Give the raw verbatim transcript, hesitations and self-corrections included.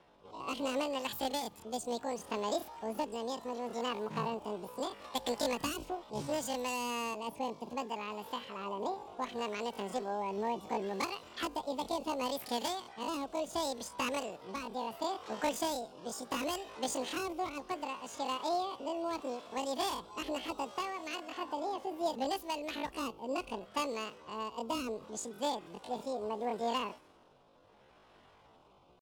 احنا عملنا الحسابات باش ما يكونش ثم ريسك وزدنا مئة مليون دينار مقارنة بالسنة، لكن كما تعرفوا تنجم الأسواق تتبدل على الساحة العالمية وإحنا معناتها نجيبوا المواد الكل من برا، حتى إذا كان ثم ريسك هذا راهو كل شيء باش تعمل بعض دراسات وكل شيء باش يتعمل باش نحافظوا على القدرة الشرائية للمواطنين، ولذا احنا حتى التوا ما عندنا حتى نية في الزيادة. بالنسبة للمحروقات النقل ثم الدعم باش تزاد ب ثلاثين مليون دينار